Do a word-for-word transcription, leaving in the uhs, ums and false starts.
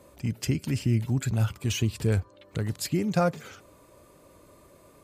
Die tägliche Gute-Nacht-Geschichte. Da gibt es jeden Tag